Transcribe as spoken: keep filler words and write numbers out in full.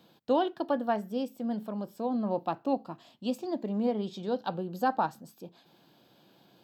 только под воздействием информационного потока, если, например, речь идет об их безопасности.